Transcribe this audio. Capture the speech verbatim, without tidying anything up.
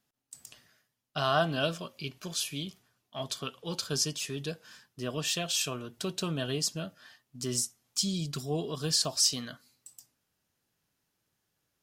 À Hanovre, il poursuit, entre autres études, des recherches sur le tautomérisme des dihydrorésorcines.